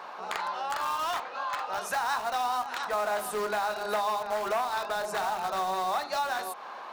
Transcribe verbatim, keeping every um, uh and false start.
زهرا یا رسول الله مولا ابا زهرا یا رسول